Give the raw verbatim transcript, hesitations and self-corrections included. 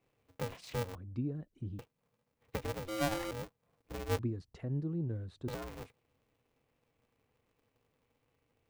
That's your dear E. If you will be as tenderly nursed as I.